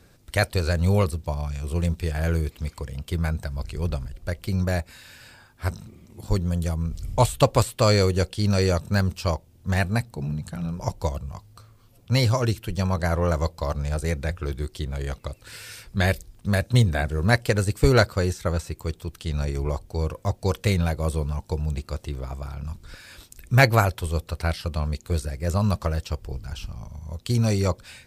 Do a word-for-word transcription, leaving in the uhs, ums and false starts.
kétezer-nyolcban az olimpia előtt, mikor én kimentem, aki oda megy Pekingbe, hát, hogy mondjam, azt tapasztalja, hogy a kínaiak nem csak mernek kommunikálni, hanem akarnak. Néha alig tudja magáról levakarni az érdeklődő kínaiakat, mert, mert mindenről megkérdezik, főleg ha észreveszik, hogy tud kínaiul, akkor, akkor tényleg azonnal kommunikatívvá válnak. Megváltozott a társadalmi közeg, ez annak a lecsapódása. A kínaiak